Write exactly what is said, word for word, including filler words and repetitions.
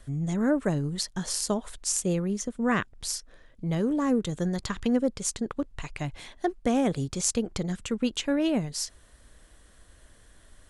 there arose a soft series of raps, no louder than the tapping of a distant woodpecker, and barely distinct enough to reach her ears.